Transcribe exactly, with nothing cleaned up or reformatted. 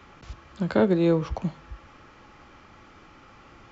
а как девушку